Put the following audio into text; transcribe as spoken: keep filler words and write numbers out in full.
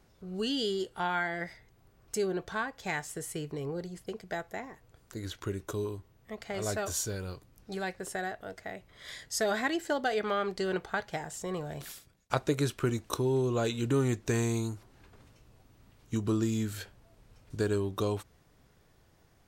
we are doing a podcast this evening. What do you think about that? I think it's pretty cool. Okay, I like so, the setup. You like the setup? Okay. So how do you feel about your mom doing a podcast anyway? I think it's pretty cool. Like, you're doing your thing. You believe that it will go.